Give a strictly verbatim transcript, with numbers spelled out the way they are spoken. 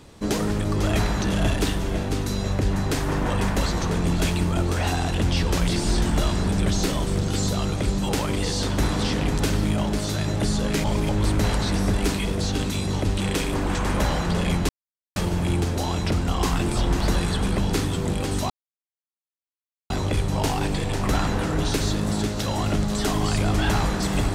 were neglected. Well, it wasn't really like you ever had a choice. Love with yourself and the sound of your voice. Real shame that we all sang the same. Almost makes you think it's an evil game, which we all play, whether we want or not. We all plays, we all lose, we all fight. Finally rot in a ground curse since the dawn of time. Somehow it's been